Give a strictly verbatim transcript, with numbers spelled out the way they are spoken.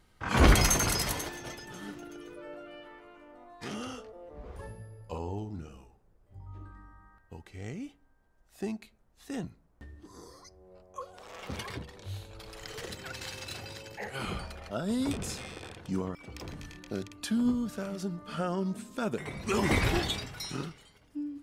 Oh no. Okay, think thin. Right, you are a two thousand pound feather.